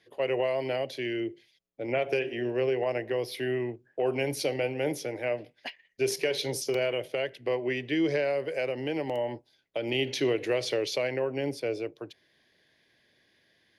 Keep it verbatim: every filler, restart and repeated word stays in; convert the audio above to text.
quite a while now to, and not that you really want to go through ordinance amendments and have discussions to that effect, but we do have at a minimum a need to address our sign ordinance as it pertains